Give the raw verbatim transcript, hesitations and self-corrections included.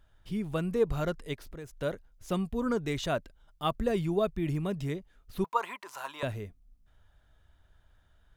ही Vande Bharat Express तर संपूर्ण देशात आपल्या युवा पिढीमध्ये सुपरहिट झाली आहे.